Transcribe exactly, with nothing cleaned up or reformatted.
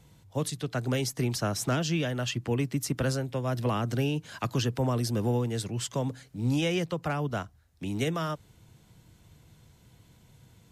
hoci to tak mainstream sa snaží, aj naši politici prezentovať vládni, akože pomaly sme vo vojne s Ruskom, nie je to pravda. My nemáme